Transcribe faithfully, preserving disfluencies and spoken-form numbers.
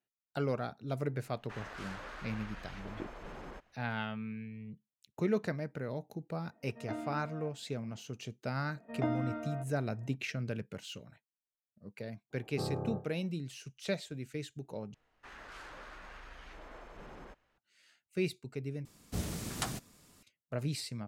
Allora, l'avrebbe fatto qualcuno, è inevitabile. Uhm, quello che a me preoccupa è che a farlo sia una società che monetizza l'addiction delle persone, okay, perché se tu prendi il successo di Facebook oggi Facebook è diven bravissima.